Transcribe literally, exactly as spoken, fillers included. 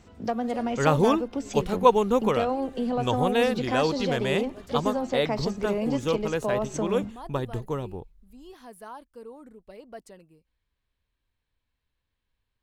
ৰাহুল, কথা কোৱা বন্ধ কৰা, নহ'লে লীলাৱতী মেমে আমাক এক ঘণ্টা সূৰ্যৰ ফালে চাই থাকিবলৈ বাধ্য কৰাব।